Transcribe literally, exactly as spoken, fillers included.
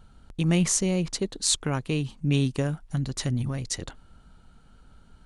Emaciated, scraggy, meagre and attenuated.